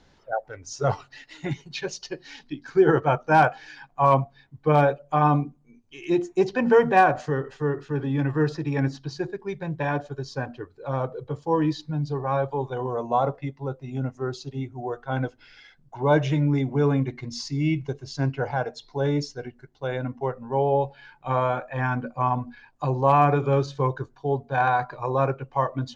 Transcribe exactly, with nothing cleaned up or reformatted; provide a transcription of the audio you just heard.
happens. So just to be clear about that. Um, but um, it's it's been very bad for, for, for the university, and it's specifically been bad for the center. Uh, before Eastman's arrival, there were a lot of people at the university who were kind of grudgingly willing to concede that the center had its place, that it could play an important role. Uh, and um, a lot of those folk have pulled back. A lot of departments